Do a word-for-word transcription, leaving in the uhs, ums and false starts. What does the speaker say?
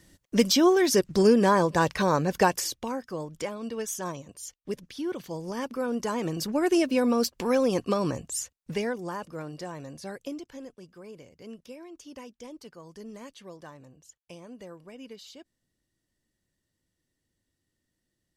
The jewelers at Blue Nile dot com have got sparkle down to a science with beautiful lab-grown diamonds worthy of your most brilliant moments. Their lab-grown diamonds are independently graded and guaranteed identical to natural diamonds, and they're ready to ship.